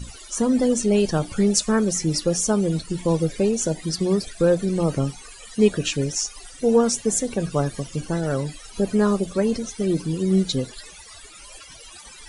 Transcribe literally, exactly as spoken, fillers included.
Some days later Prince Rameses was summoned before the face of his most worthy mother, Nikotris, who was the second wife of the pharaoh, but now the greatest lady in Egypt.